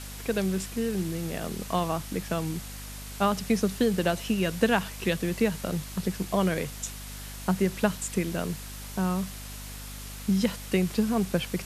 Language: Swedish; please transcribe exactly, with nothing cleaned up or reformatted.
den beskrivningen av att liksom, ja, att det finns något fint i det, att hedra kreativiteten, att liksom honor it, att ge plats till den. Ja. Jätteintressant perspektiv.